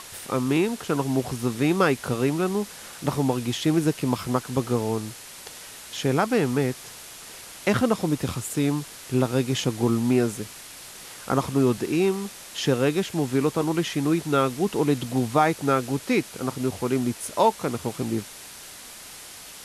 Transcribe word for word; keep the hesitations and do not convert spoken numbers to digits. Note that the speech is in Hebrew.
לפעמים כשאנחנו מאוכזבים מהעיקרים לנו, אנחנו מרגישים את זה כמחנק בגרון. שאלה באמת, איך אנחנו מתייחסים לרגש הגולמי הזה? אנחנו יודעים שרגש מוביל אותנו לשינוי התנהגות או לתגובה התנהגותית. אנחנו יכולים לצעוק, אנחנו יכולים